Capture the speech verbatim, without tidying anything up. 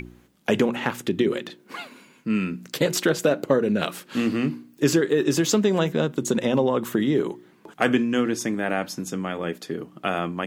I don't have to do it. Mm. Can't stress that part enough. Mm-hmm. Is there is there something like that that's an analog for you? I've been noticing that absence in my life too. Um, my